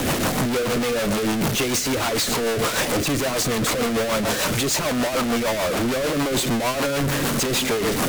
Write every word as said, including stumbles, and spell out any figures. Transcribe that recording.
the opening of the J C High School in two thousand twenty-one, just how modern we are. We are the most modern district